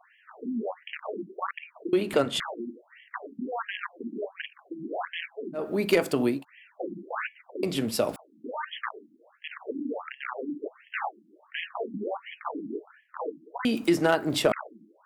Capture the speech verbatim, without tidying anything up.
week on uh, week after week, change himself. He is not in charge.